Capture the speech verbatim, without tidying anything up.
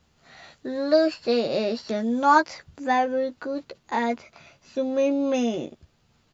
Lucy is not very good at swimming.